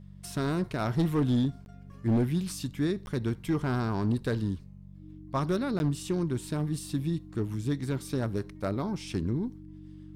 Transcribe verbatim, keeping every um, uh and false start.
cinq. À Rivoli, une ville située près de Turin, en Italie. Par-delà la mission de service civique que vous exercez avec talent chez nous,